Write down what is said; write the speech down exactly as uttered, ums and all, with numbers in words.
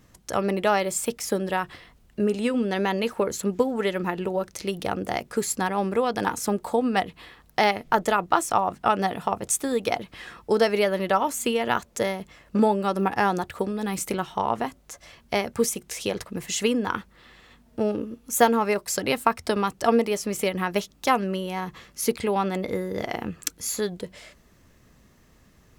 Ja, men idag är det sexhundra miljoner människor som bor i de här lågt liggande kustnära områdena som kommer eh, att drabbas av ja, när havet stiger. Och där vi redan idag ser att eh, många av de här önationerna i Stilla havet eh, på sikt helt kommer försvinna. Och sen har vi också det faktum att ja, men det som vi ser den här veckan med cyklonen i eh, syd